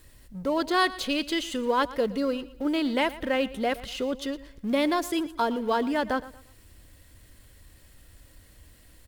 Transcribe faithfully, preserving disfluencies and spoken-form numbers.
दो ज्हार छे च शुरुआत करदे होई, उ'नें लेफ्ट राइट लेफ्ट शो च नैना सिंह अहलूवालिया दा